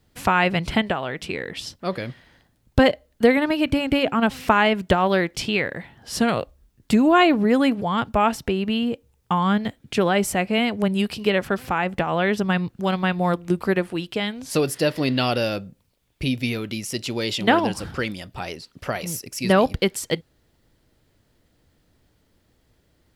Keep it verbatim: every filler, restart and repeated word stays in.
five and ten dollar tiers. Okay. But they're going to make it day and date on a five dollar tier. So do I really want Boss Baby on July second when you can get it for five dollars in my one of my more lucrative weekends? So it's definitely not a P V O D situation no. where there's a premium price. price excuse nope, me. Nope, it's a